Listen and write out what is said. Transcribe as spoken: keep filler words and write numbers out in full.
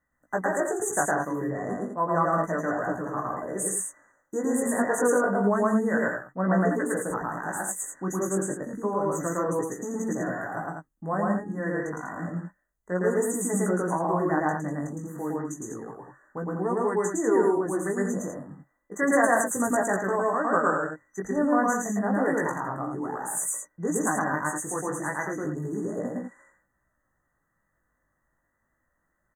I've got some stuff for you today, while we all catch our breath over the holidays. It is an episode of One Year, one of my favorite podcasts, which looks at the people and struggles that changed America, one year at a time. Their latest season goes all the way back to nineteen forty-two, when World War Two was raging. It turns out six months after Pearl Harbor, Japan launched another attack on the U S. This time, Axis forces actually invaded.